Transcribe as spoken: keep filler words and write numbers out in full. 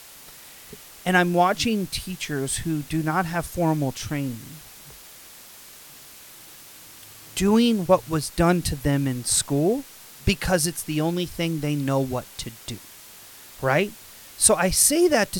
And I'm watching teachers who do not have formal training doing what was done to them in school because it's the only thing they know what to do, right? So I say that to